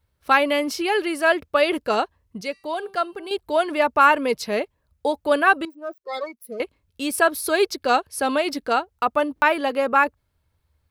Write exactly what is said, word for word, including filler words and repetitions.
financial result पढ़ि कऽ जे कोन कम्पनी कोन व्यापारमे छै, ओ कोना बिजनेस करैत छै, ईसब सोचि कऽ समझि कऽ अपन पाइ लगयबाक